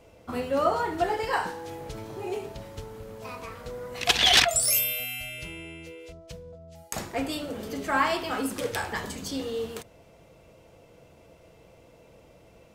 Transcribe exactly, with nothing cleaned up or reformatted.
Melon, mana tengok? I think kita try tengok is good tak nak cuci